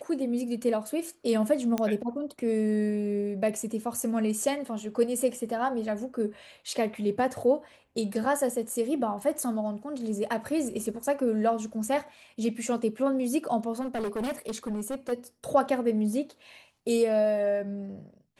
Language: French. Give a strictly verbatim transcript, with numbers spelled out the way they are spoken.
beaucoup des musiques de Taylor Swift et en fait, je me rendais Ouais. pas compte que, bah, que c'était forcément les siennes. Enfin, je connaissais, et cetera. Mais j'avoue que je calculais pas trop. Et grâce à cette série, bah, en fait, sans me rendre compte, je les ai apprises. Et c'est pour ça que lors du concert, j'ai pu chanter plein de musiques en pensant ne pas les connaître. Et je connaissais peut-être trois quarts des musiques. Et, euh,